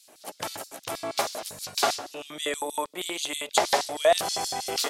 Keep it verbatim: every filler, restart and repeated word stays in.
O meu objetivo é viver